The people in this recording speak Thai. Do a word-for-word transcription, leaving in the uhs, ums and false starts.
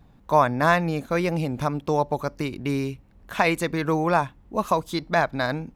ก่อนหน้านี้เขายังเห็นทำตัวปกติดีใครจะไปรู้ล่ะว่าเขาคิดแบบนั้น